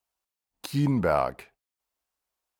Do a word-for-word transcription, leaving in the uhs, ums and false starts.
Kienberg